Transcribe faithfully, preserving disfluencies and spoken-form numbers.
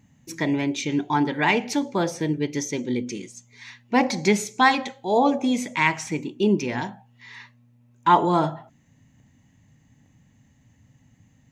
Convention on the Rights of Persons with Disabilities. But despite all these acts in India, our